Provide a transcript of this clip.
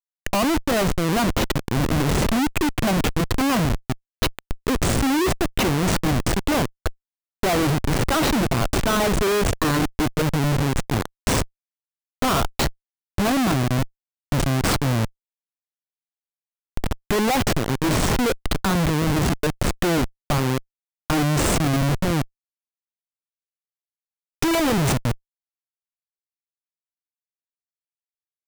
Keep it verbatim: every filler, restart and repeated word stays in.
On a Thursday lunchtime in a sleepy country town, it seems that Jules went to drink. There was a discussion about sizes and people who knew things. But her mind wasn't small. The letter was slipped under Elizabeth's door by unseen hand. Dear Elizabeth,